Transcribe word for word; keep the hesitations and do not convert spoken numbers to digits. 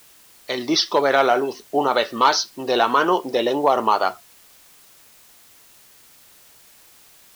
El disco verá la luz una vez más de la mano de Lengua Armada.